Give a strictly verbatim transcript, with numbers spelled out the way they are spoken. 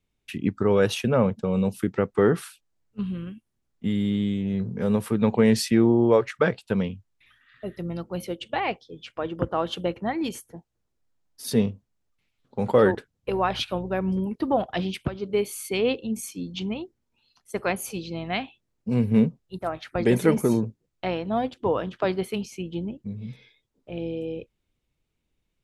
e pro oeste não. Então eu não fui para Perth Uhum. e eu não fui, não conheci o Outback também. Eu também não conheci o Outback. A gente pode botar o Outback na lista. Sim, Eu, concordo. eu acho que é um lugar muito bom. A gente pode descer em Sydney. Você conhece Sydney, né? Uhum. Então, a gente pode Bem descer em... Ci- tranquilo. É, não é de boa. A gente pode descer em Sydney. Uhum.